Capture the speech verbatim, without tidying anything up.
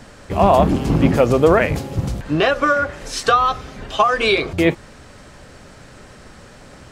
off because of the rain. Never stop partying. If